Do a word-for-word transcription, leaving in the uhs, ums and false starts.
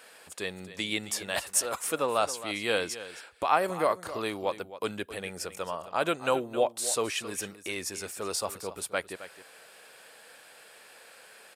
in the internet for the last few years, but I haven't got a clue what the underpinnings of them are. I don't know what socialism is as a philosophical perspective.